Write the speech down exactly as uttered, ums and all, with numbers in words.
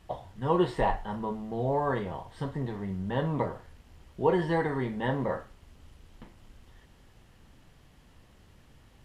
Notice that, a memorial, something to remember. What is there to remember?